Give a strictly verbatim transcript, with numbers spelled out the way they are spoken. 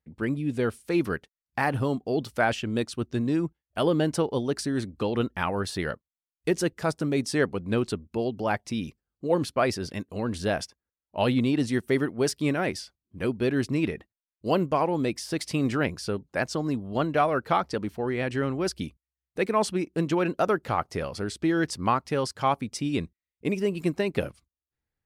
and bring you their favorite at-home old-fashioned mix with the new Elemental Elixir's Golden Hour Syrup. It's a custom-made syrup with notes of bold black tea, warm spices, and orange zest. All you need is your favorite whiskey and ice. No bitters needed. One bottle makes sixteen drinks, so that's only one dollar a cocktail before you add your own whiskey. They can also be enjoyed in other cocktails or spirits, mocktails, coffee, tea, and anything you can think of.